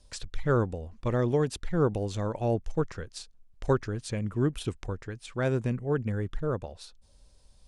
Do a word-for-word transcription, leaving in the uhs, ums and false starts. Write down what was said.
A parable, but our Lord's parables are all portraits, portraits and groups of portraits rather than ordinary parables.